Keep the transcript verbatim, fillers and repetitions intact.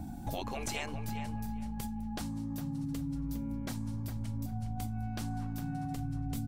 扩空间。